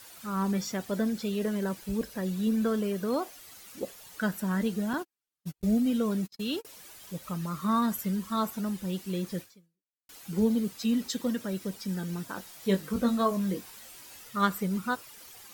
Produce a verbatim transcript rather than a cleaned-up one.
ఆమె శపథం చేయడం ఇలా పూర్తి అయ్యిందో లేదో ఒక్కసారిగా భూమిలోంచి ఒక మహాసింహాసనం పైకి లేచొచ్చింది. భూమిని చీల్చుకొని పైకి వచ్చిందనమాట. అత్యద్భుతంగా ఉంది ఆ సింహ